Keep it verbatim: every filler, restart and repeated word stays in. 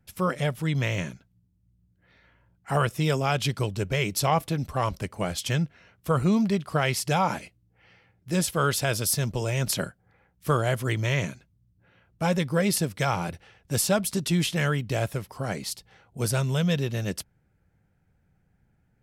for every man. Our theological debates often prompt the question, for whom did Christ die? This verse has a simple answer, for every man. By the grace of God, the substitutionary death of Christ was unlimited in its